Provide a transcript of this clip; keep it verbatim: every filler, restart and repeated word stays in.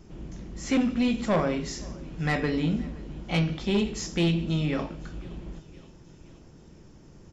Simply Toys, Maybelline, and Kate Spade New York.